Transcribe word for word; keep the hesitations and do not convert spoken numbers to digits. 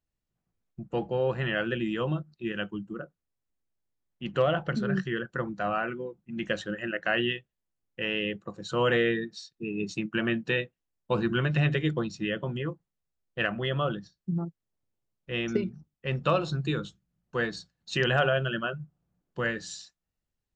un poco general del idioma y de la cultura. Y todas las personas Mm. que yo les preguntaba algo, indicaciones en la calle, eh, profesores, eh, simplemente, o simplemente gente que coincidía conmigo, eran muy amables Ajá. Sí. en, en todos los sentidos. Pues si yo les hablaba en alemán, pues